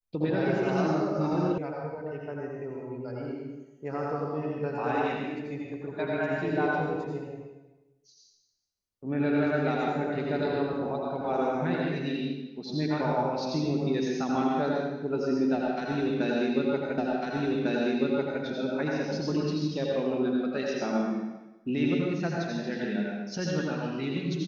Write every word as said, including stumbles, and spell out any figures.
तो तो मेरा भाई कहना है साहब हाँ, लाखों का ठेका लेते होगे भाई। यहाँ तो हमें दस दस भाई बीस तीस तीस रुपए लग की रहा है कि चीजें बेचनी लाखों बचनी है। तुम्हें लग रहा है कि लाखों का ठेका लेकर मैं बहुत कमा रहा हूँ? भाई नहीं, उसमें कॉस्टिंग होती है, सामान का पूरा जिम्मेदारी होता है, लेबर का खरीदारी होता है, लेबर का खर्च होता है। भाई सबसे बड़ी चीज क्या प्रॉब्लम है पता है इस काम में? लेबर के साथ झंझट है यार, सच बता रहा हूँ, लेबर